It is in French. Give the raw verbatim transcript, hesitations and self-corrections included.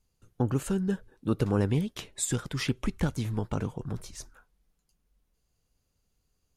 anglophone, notamment l'Amérique, sera touché plus tardivement par le romantisme.